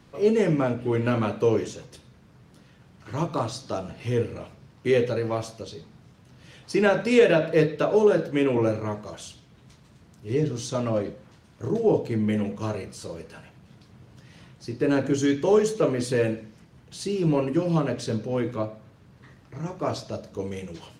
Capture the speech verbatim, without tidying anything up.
enemmän kuin nämä toiset. Rakastan, Herra, Pietari vastasi. Sinä tiedät, että olet minulle rakas. Jeesus sanoi, ruoki minun karitsoitani. Sitten hän kysyi toistamiseen, Simon Johanneksen poika, rakastatko minua?